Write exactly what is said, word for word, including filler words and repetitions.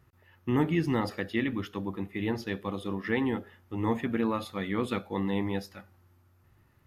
Многие из нас хотели бы, чтобы Конференция по разоружению вновь обрела свое законное место.